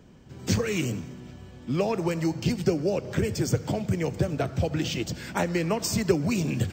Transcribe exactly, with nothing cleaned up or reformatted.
praying, Lord, when you give the word, great is the company of them that publish it. I may not see the wind,